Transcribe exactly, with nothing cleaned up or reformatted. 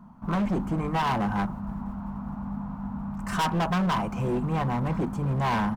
ไม่ผิดที่นิน่าเหรอครับคัดมาตั้งหลายเทคเนี่ยนะไม่ผิดที่นิน่า